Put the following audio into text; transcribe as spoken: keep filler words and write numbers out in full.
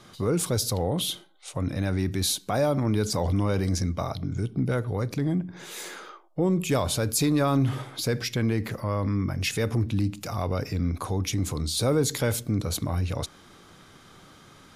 zwölf Restaurants von N R W bis Bayern und jetzt auch neuerdings in Baden-Württemberg, Reutlingen. Und ja, seit zehn Jahren selbstständig. Ähm, mein Schwerpunkt liegt aber im Coaching von Servicekräften. Das mache ich aus